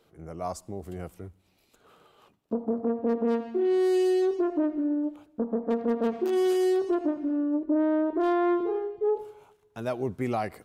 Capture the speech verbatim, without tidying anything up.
in the last move, and you have to. And that would be like